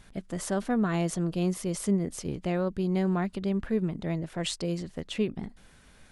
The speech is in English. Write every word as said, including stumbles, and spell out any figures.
If the sulfur-miasm gains the ascendancy, there will be no marked improvement during the first days of the treatment.